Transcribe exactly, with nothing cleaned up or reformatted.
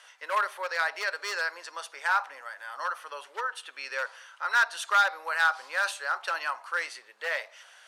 In order for the idea to be there, that means it must be happening right now. In order for those words to be there, I'm not describing what happened yesterday. I'm telling you I'm crazy today.